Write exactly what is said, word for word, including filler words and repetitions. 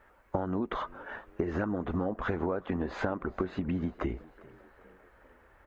En outre, les amendements prévoient une simple possibilité.